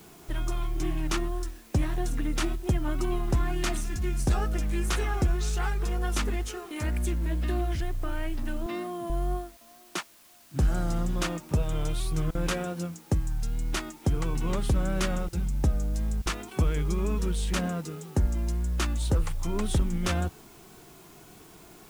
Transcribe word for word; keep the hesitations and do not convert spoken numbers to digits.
В другом берегу я разглядеть не могу. А если ты все-таки сделаешь шаг мне навстречу, я к тебе тоже пойду. Нам опасно рядом, любовь снаряда, твои губы с ядом, со вкусом мяты.